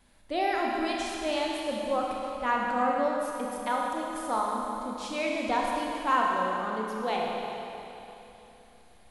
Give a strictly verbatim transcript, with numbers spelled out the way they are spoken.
There a bridge spans the brook that gurgles its elfin song to cheer the dusty traveler on its way.